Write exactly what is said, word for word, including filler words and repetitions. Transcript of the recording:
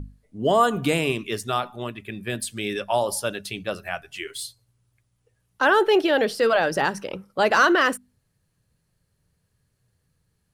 One game is not going to convince me that all of a sudden a team doesn't have the juice. I don't think you understood what I was asking. Like, I'm asking